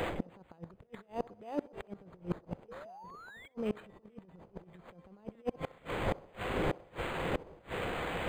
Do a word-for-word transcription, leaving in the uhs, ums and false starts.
nessa fase do projeto, dez ofertas do leite caprichado, atualmente recolhidas no presídio de Santa Maria,